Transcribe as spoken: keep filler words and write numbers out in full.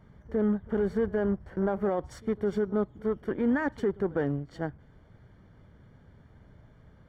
ten prezydent Nawrocki, to że no, to, to inaczej to będzie.